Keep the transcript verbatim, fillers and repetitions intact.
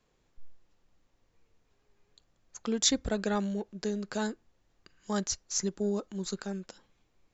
включи программу днк мать слепого музыканта